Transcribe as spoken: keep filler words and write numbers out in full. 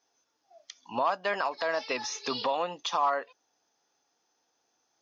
Modern alternatives to bone char